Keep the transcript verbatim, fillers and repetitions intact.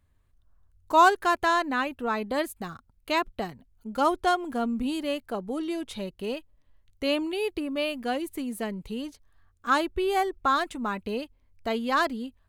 Kolkata night રાઇડર્સના, captain, Gautam ગંભીરે કબૂલ્યું છે કે, તેમની ટીમે ગઈ સિઝનથી જ, આઈપીએલ પાંચ માટે, તૈયારી